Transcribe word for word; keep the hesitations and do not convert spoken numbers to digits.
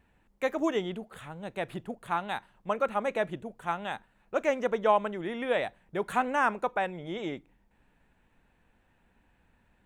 แกก็พูดอย่างนี้ทุกครั้งอ่ะแกผิดทุกครั้งอ่ะมันก็ทำให้แกผิดทุกครั้งอ่ะแล้วแกยังจะไปยอมมันอยู่เรื่อยๆอ่ะเดี๋ยวครั้งหน้ามันก็เป็นอย่างนี้อีก